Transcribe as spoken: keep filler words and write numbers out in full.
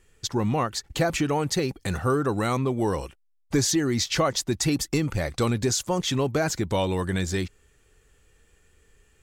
remarks captured on tape and heard around the world. The series charts the tape's impact on a dysfunctional basketball organization.